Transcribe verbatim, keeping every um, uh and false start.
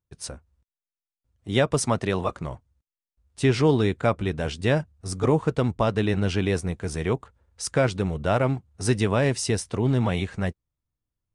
Я посмотрел в окно. Тяжелые капли дождя с грохотом падали на железный козырек, с каждым ударом задевая все струны моих над...